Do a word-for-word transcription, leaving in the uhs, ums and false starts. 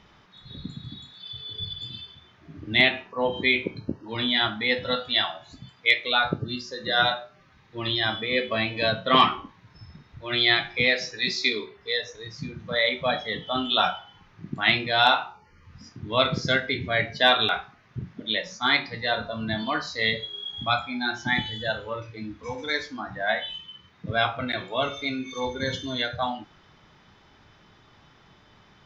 Net profit ગુણ્યા બે તૃતીયાંશ એક લાખ વીસ હજાર ગુણ્યા બે ભાગ્યા ત્રણ ગુણ્યા કેશ રિસીવ કેશ રિસીવ ભાઈ આપ્યા છે ત્રણ લાખ ભાગ્યા વર્ક સર્ટિફાઈડ ચાર લાખ એટલે સાઠ હજાર તમને મળશે. બાકીના સાઠ હજાર વર્ક ઇન પ્રોગ્રેસમાં જાય. હવે આપણને વર્ક ઇન પ્રોગ્રેસનું એકાઉન્ટ